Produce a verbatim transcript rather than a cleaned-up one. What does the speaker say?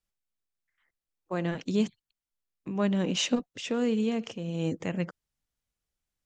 Bueno, y es, bueno, y yo, yo diría que te